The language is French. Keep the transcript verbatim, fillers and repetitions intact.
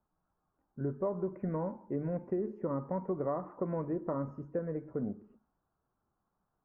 Le porte-document est monté sur un pantographe commandé par un système électronique.